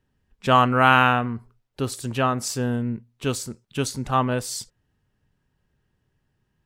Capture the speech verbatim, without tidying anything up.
Jon Rahm, Dustin Johnson, Justin Justin Thomas.